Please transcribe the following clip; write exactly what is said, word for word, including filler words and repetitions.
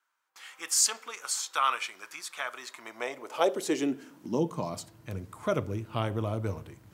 It's simply astonishing that these cavities can be made with high precision, low cost, and incredibly high reliability.